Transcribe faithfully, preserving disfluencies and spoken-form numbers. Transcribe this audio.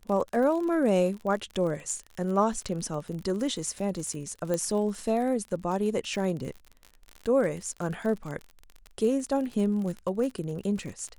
while Earl Moray watched Doris and lost himself in delicious fantasies of a soul fair as the body that shrined it, Doris, on her part, gazed on him with awakening interest.